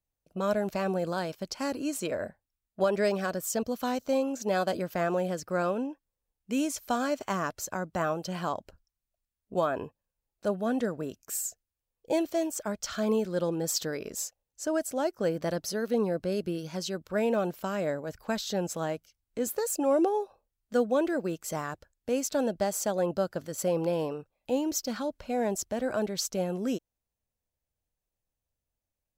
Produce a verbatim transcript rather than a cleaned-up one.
modern family life a tad easier. Wondering how to simplify things now that your family has grown? These five apps are bound to help. one. The Wonder Weeks. Infants are tiny little mysteries, so it's likely that observing your baby has your brain on fire with questions like, is this normal? The Wonder Weeks app, based on the best-selling book of the same name, aims to help parents better understand leaks.